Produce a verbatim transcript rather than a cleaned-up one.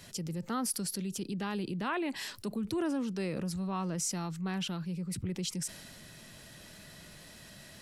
дев'ятнадцятого століття і далі, і далі, то культура завжди розвивалася в межах якихось політичних